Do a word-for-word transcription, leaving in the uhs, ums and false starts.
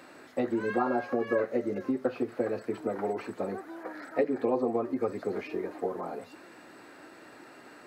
egyéni bánásmóddal egyéni képességfejlesztést megvalósítani, egyúttal azonban igazi közösséget formálni.